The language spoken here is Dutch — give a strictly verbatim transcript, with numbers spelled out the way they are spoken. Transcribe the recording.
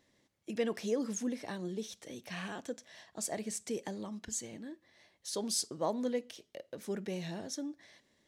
Ik ben ook heel gevoelig aan licht. Ik haat het als ergens T L-lampen zijn. Hè. Soms wandel ik voorbij huizen